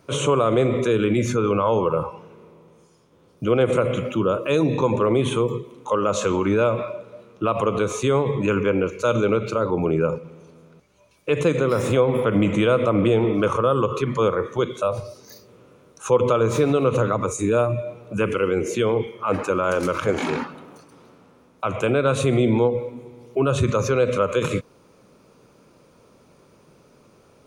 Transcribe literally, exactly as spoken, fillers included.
es solamente el inicio de una obra, de una infraestructura, es un compromiso con la seguridad, la protección y el bienestar de nuestra comunidad. Esta integración permitirá también mejorar los tiempos de respuesta, fortaleciendo nuestra capacidad de prevención ante las emergencias, al tener asimismo una situación estratégica